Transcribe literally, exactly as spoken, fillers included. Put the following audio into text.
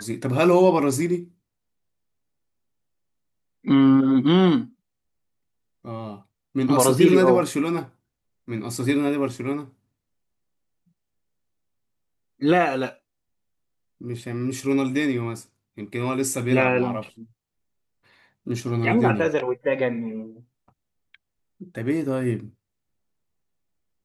طب هل هو برازيلي؟ امم اه. من اساطير برازيلي نادي اه. برشلونة؟ من اساطير نادي برشلونة؟ لا لا مش مش رونالدينيو مثلا؟ يمكن هو لسه بيلعب، لا لا مش معرفش. مش يا عم رونالدينيو. اعتذر واتجن و... طب ايه طيب؟